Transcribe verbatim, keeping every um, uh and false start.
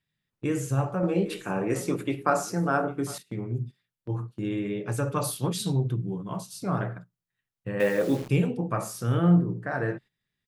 Exatamente, cara. E assim, eu fiquei fascinado com esse filme, porque as atuações são muito boas. Nossa senhora, cara. É, o tempo passando, cara.